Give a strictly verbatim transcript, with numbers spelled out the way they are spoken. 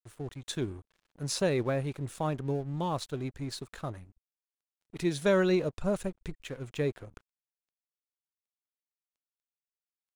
forty-two, and say where he can find a more masterly piece of cunning. It is verily a perfect picture of Jacob.